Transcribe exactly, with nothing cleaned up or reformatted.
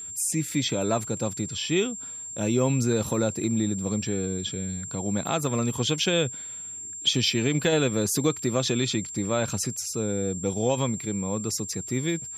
ספציפי שעליו כתבתי את השיר. היום זה יכול להתאים לי לדברים ש... שקרו מאז, אבל אני חושב ש... ששירים כאלה וסוג הכתיבה שלי, שהיא כתיבה יחסית ברוב המקרים מאוד אסוציאטיבית,